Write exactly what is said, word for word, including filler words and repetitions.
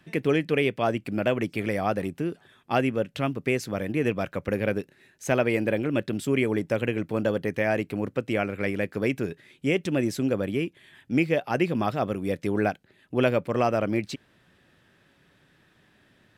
தொழில்துறையை பாதிக்கும் நடவடிக்கைகளை ஆதரித்து அதிபர் ட்ரம்ப் பேசுவார் என்று எதிர்பார்க்கப்படுகிறது. சலவை இயந்திரங்கள் மற்றும் சூரிய ஒளி தகடுகள் போன்றவற்றை தயாரிக்கும் உற்பத்தியாளர்களை இலக்கு வைத்து ஏற்றுமதி சுங்க வரியை மிக அதிகமாக அவர் உயர்த்தியுள்ளார். உலக பொருளாதார மீட்சி